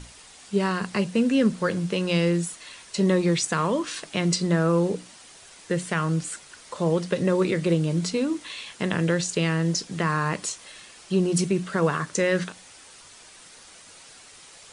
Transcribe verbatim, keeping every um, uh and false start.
Yeah, I think the important thing is to know yourself and to know, this sounds cold, but know what you're getting into and understand that you need to be proactive